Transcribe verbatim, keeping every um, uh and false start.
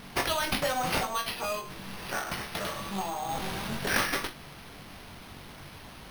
Filling them with so much hope. Aww.